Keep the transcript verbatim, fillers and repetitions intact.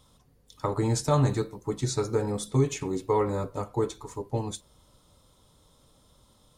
Афганистан идет по пути создания устойчивой, избавленной от наркотиков и полностью